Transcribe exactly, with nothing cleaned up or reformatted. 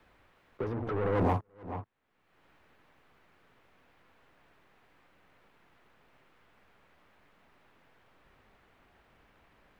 لازم تجربها.